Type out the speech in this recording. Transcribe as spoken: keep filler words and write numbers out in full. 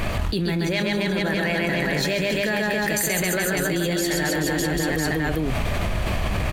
I mengem una barreta energètica que sembla que el dia serà dur.